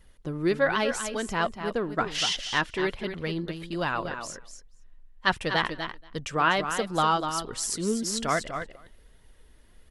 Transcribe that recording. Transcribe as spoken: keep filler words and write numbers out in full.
The river, the river ice, ice went out, went out with a with rush, rush after, after it had, it had rained, rained a few hours. hours. After, after that, that, the drives, the drives of logs, of logs were soon started. started.